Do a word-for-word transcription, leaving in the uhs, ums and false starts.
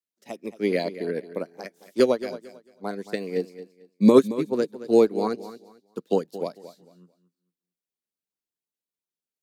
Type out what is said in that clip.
technically accurate, but I feel like I, my understanding is most people that deployed once deployed twice.